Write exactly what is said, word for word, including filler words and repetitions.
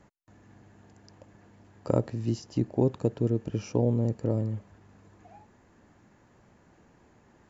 как ввести код который пришел на экране